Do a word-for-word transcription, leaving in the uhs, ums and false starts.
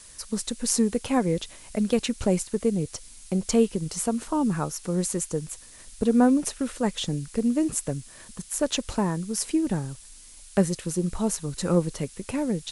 was to pursue the carriage and get you placed within it, and taken to some farmhouse for assistance, but a moment's reflection convinced them that such a plan was futile, as it was impossible to overtake the carriage.